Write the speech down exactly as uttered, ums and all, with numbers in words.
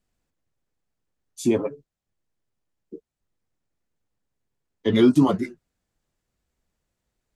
Sí, en el último, ti-